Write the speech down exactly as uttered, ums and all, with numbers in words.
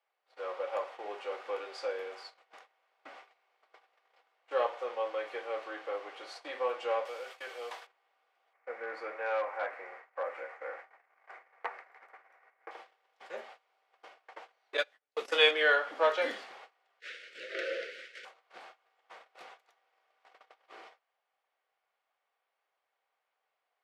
to know about how cool Jug Bud and Say is. Drop them on my GitHub repo, which is SteveOnJava at GitHub. And there's a now hacking project there. Okay. Yep. What's the name of your project?